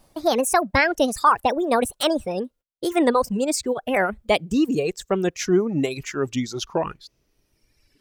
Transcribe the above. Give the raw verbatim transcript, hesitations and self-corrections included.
The hand is so bound to his heart that we notice anything, even the most minuscule error, that deviates from the true nature of Jesus Christ.